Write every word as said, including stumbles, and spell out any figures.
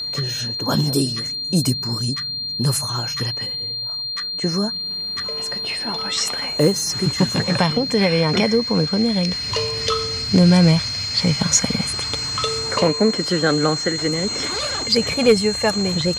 que je dois me dire idée pourrie, naufrage de la peur. Tu vois ? Est-ce que tu veux enregistrer ? Est-ce que tu veux ? Par contre, j'avais un cadeau pour mes premières règles. De ma mère. J'avais fait un saut élastique. Tu te rends compte que tu viens de lancer le générique ? J'écris les yeux fermés. J'écris